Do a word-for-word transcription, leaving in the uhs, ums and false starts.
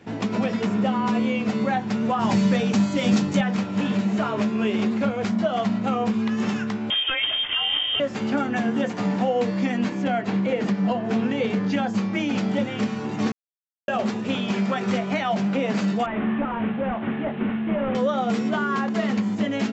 With his dying breath while facing death, he solemnly cursed the Pope. This turn of this whole concern is only just beginning. So he went to hell, his wife died well, yet he's still alive and sinning.